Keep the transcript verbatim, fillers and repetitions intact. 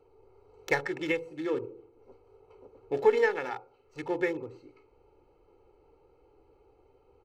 逆ギレするように怒りながら自己弁護し、